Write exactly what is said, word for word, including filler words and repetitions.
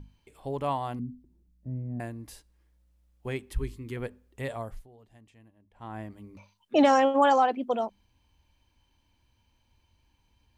hold on and wait till we can give it, it our full attention and time. And you know, and what a lot of people don't